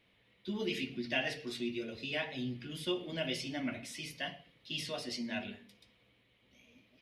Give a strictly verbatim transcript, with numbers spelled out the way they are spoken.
Tuvo dificultades por su ideología e incluso una vecina marxista quiso asesinarla.